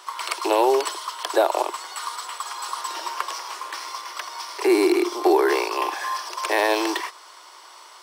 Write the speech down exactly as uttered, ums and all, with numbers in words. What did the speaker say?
No, that one. A boring and